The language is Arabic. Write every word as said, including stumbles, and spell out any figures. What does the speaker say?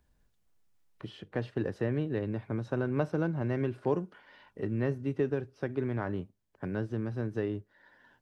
كش- كشف الاسامي، لان احنا مثلا مثلا هنعمل فورم الناس دي تقدر تسجل من عليه. هننزل مثلا زي